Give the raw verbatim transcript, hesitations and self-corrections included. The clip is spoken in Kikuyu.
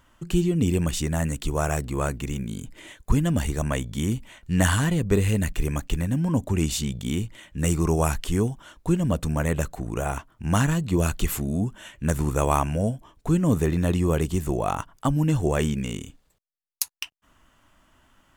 Kirio nĩ irĩma ciĩna nyeki wa rangi wa ngirini, kwĩna mahiga maingĩ, na harĩa mbere hena kĩrĩma kĩnene mũno kũrĩ ici ingĩ, na igũrũ wakĩo kwĩna matu marenda kura ma rangi wa kĩbuu, na thutha wamo kwĩna ũtheri na riũa rĩgĩthũa amu nĩ hwaĩ-inĩ.